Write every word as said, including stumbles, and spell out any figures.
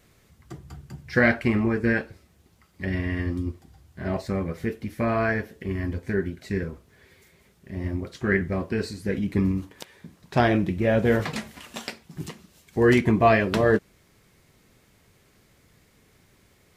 Track came with it, and I also have a fifty-five and a thirty-two. And what's great about this is that you can tie them together, or you can buy a large